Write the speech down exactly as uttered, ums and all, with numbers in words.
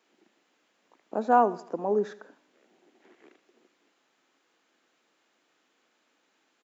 пожалуйста малышка